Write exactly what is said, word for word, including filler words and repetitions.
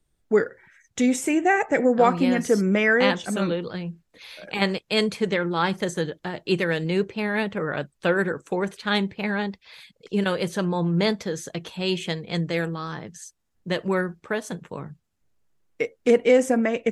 we're, do you see that? That we're walking oh, yes. into marriage? Absolutely. I mean, and into their life as a uh, either a new parent or a third or fourth time parent. You know, it's a momentous occasion in their lives that we're present for. It, it is amazing.